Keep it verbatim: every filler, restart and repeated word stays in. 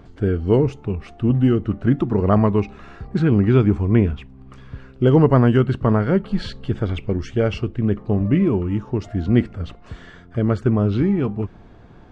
Είστε εδώ στο στούντιο του τρίτου προγράμματος της ελληνικής ραδιοφωνίας. Λέγομαι Παναγιώτης Παναγάκης και θα σας παρουσιάσω την εκπομπή «Ο ήχος της νύχτας». Θα είμαστε μαζί